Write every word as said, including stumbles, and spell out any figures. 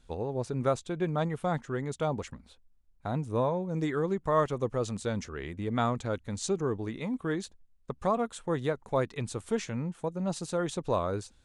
was invested in manufacturing establishments, and though in the early part of the present century the amount had considerably increased, the products were yet quite insufficient for the necessary supplies